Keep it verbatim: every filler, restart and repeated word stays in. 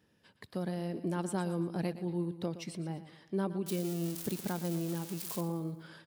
ktoré navzájom regulujú to, či sme nabudení, pripravení na výkon,